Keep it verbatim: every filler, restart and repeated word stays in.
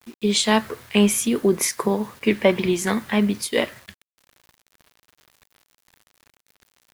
Il échappe ainsi au discours culpabilisant habituel.